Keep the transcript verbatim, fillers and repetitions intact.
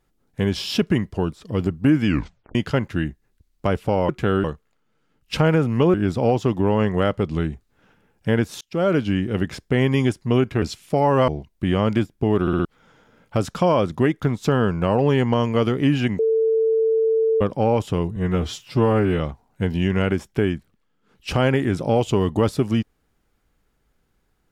and its shipping ports are the busiest in the country by far. China's military is also growing rapidly, and its strategy of expanding its military as far out beyond its borders has caused great concern not only among other Asian but also in Australia and the United States. China is also aggressively